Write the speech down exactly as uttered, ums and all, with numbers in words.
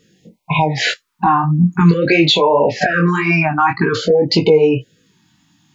have um, a mortgage or family, and I could afford to be